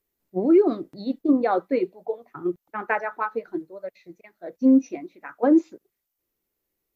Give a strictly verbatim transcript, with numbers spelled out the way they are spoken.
不用一定要对簿公堂，让大家花费很多的时间和金钱去打官司。